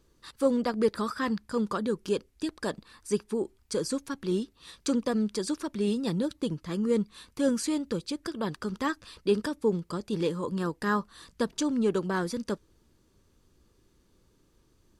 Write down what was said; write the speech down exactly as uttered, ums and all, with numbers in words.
Vùng đặc biệt khó khăn không có điều kiện tiếp cận dịch vụ trợ giúp pháp lý. Trung tâm trợ giúp pháp lý nhà nước tỉnh Thái Nguyên thường xuyên tổ chức các đoàn công tác đến các vùng có tỷ lệ hộ nghèo cao, tập trung nhiều đồng bào dân tộc